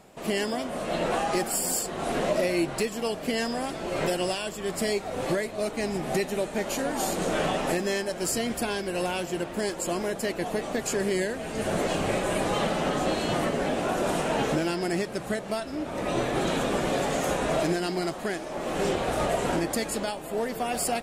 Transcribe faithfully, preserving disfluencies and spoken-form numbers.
Camera. It's a digital camera that allows you to take great looking digital pictures, and then at the same time it allows you to print. So I'm going to take a quick picture here, then I'm going to hit the print button, and then I'm going to print. And it takes about forty-five seconds.